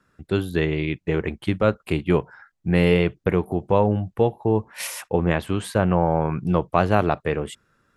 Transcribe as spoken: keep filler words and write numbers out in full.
momentos de, de Breaking Bad que yo me preocupa un poco o me asusta no, no pasarla, pero sí